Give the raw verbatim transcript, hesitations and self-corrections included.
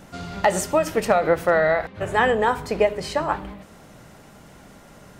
As a sports photographer, it's not enough to get the shot.